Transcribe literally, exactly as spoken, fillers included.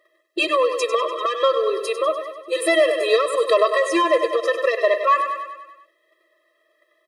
In ultimo, ma non ultimo, il venerdì ho avuto l'occasione di poter prendere parte